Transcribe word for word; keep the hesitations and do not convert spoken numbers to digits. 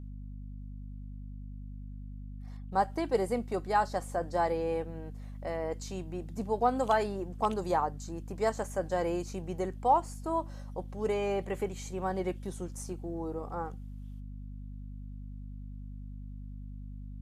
Ma a te per esempio piace assaggiare mh, eh, cibi, tipo quando vai, quando viaggi, ti piace assaggiare i cibi del posto oppure preferisci rimanere più sul sicuro? Ah.